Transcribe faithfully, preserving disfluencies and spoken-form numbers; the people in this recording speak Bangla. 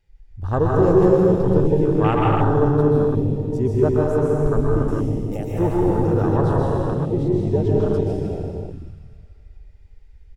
ভারতে জেব্রা ক্রসিং থামতে এত হর্নের আওয়াজ আমি বেশ নিরাশ হয়েছি।